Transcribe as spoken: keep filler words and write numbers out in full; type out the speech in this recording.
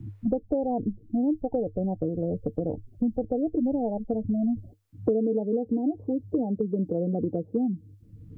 Doctora, me da un poco de pena pedirle esto, pero me importaría primero lavarse las manos, pero me lavé las manos justo antes de entrar en la habitación.